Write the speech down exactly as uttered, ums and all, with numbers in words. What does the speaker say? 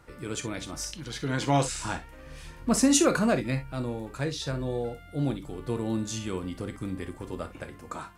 よろしくお願いします。よろしくお願いします。はい。まあ、先週はかなりね、あの会社の主にこうドローン事業に取り組んでいることだったりとか、